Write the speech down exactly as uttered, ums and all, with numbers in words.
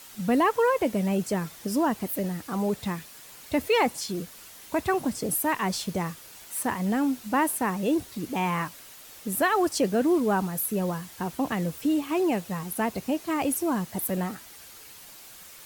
Balaguro daga Niger zuwa Katsina a mota tafiya ce kwatankwacin sa'a shida, sa'annan ba sa yanki ɗaya. Za a wuce garuruwa masu yawa kafin a nufi hanyar da za ta kai ka zuwa Katsina.